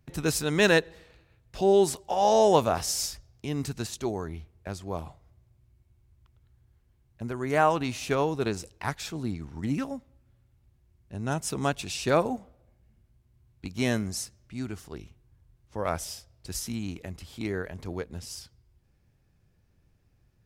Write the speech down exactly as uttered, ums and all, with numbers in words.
to this in a minute, pulls all of us into the story as well. And the reality show that is actually real and not so much a show begins beautifully for us to see and to hear and to witness.